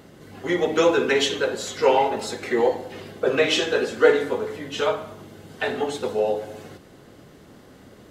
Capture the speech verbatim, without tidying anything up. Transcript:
We will build a nation that is strong and secure, a nation that is ready for the future, and most of all,